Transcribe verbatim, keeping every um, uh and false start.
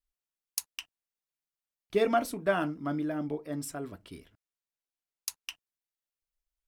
Ker mar Sudan ma milambo en Salva Kiir.